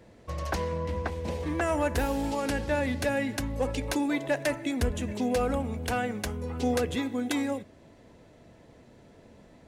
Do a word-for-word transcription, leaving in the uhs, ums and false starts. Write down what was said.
Na wadau wanadai dai, wakikuita eti unachukua long time, kuwajibu ndio.